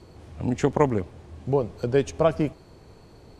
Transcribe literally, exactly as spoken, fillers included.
Am nicio problemă. Bun, deci, practic,